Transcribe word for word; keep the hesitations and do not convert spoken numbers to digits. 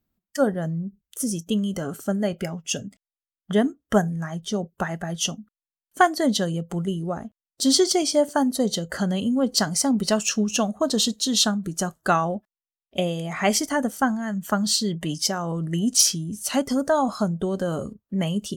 个人自己定义的分类标准，人本来就百百种，犯罪者也不例外，只是这些犯罪者可能因为长相比较出众，或者是智商比较高，诶，还是他的犯案方式比较离奇，才得到很多的媒体